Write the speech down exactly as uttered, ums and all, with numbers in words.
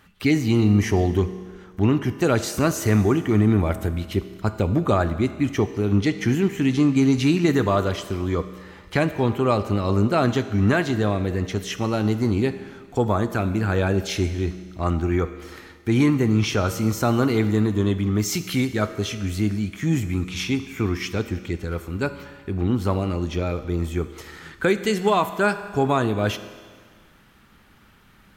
kez yenilmiş oldu. Bunun Kürtler açısından sembolik önemi var tabii ki. Hatta bu galibiyet birçoklarınca çözüm sürecinin geleceğiyle de bağdaştırılıyor. Kent kontrol altına alındı ancak günlerce devam eden çatışmalar nedeniyle Kobani tam bir hayalet şehri andırıyor. Ve yeniden inşası, insanların evlerine dönebilmesi ki yaklaşık yüz elli iki yüz bin kişi Suruç'ta, Türkiye tarafında ve bunun zaman alacağı benziyor. Kayıttayız bu hafta Kobani baş